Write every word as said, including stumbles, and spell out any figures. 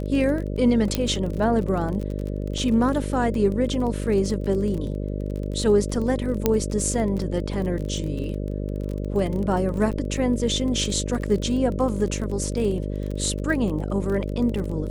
Here, in imitation of Malibran, she modified the original phrase of Bellini, so as to let her voice descend to the tenor G, when, by a rapid transition, she struck the G above the treble stave, springing over an interval of